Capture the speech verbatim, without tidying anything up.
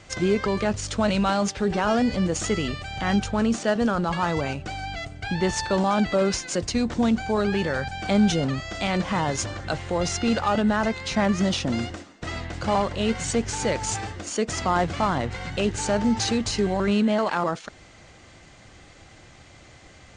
Vehicle gets twenty miles per gallon in the city, and twenty-seven on the highway. This Galant boasts a two point four liter engine, and has a four-speed automatic transmission. Call eight six six, six five five, eight seven two two or email our